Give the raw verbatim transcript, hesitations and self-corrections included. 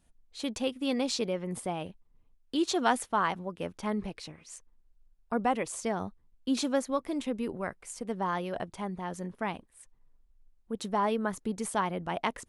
should take the initiative and say, each of us five will give ten pictures. Or better still, each of us will contribute works to the value of ten thousand francs, which value must be decided by X